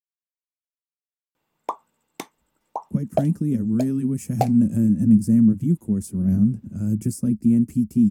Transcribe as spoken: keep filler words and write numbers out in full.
Quite frankly, I really wish I had an, an, an exam review course around, uh, just like the N P T